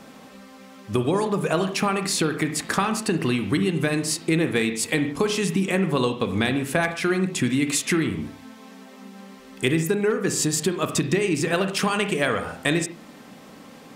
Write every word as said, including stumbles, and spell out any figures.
The world of electronic circuits constantly reinvents, innovates, and pushes the envelope of manufacturing to the extreme. It is the nervous system of today's electronic era, and is